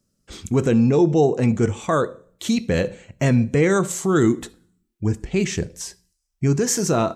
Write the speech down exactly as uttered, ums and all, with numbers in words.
With a noble and good heart, keep it and bear fruit with patience. You know, this is a,